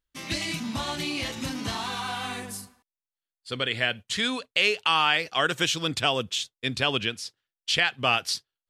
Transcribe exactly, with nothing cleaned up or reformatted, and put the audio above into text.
Big money at Menards. Somebody had two A I, artificial intelligence, intelligence chatbots